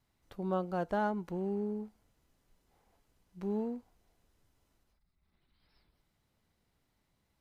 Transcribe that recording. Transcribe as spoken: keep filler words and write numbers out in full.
도망가다 무, 무,